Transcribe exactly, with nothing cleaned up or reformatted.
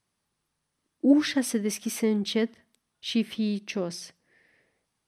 Ușa se deschise încet și fiicios.